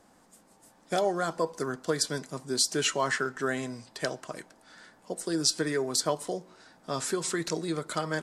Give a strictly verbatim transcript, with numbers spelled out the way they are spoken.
That will wrap up the replacement of this dishwasher drain tailpipe. Hopefully this video was helpful. Uh, feel free to leave a comment